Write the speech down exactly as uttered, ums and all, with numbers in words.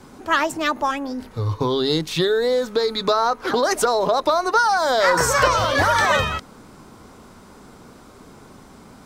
Prize now, Barney. Oh, it sure is, Baby Bob. Let's all hop on the bus. Oh, no.